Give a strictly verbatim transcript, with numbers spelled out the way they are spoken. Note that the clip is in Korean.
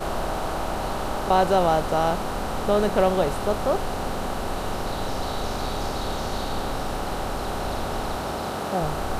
맞아, 맞아. 너는 그런 거 있어, 또? 어.